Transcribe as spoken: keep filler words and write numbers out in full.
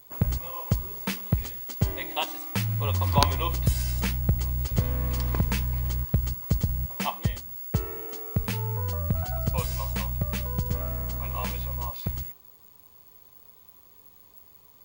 Hey, krass. Oder kommt warme Luft? Ach nee. Jetzt Pause machen noch. Mein Arm ist am Arsch.